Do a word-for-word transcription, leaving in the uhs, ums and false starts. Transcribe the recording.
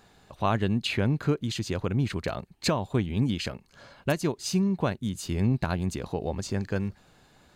华人全科医师协会的秘书长赵慧云医生来就新冠疫情答疑解惑。我们先跟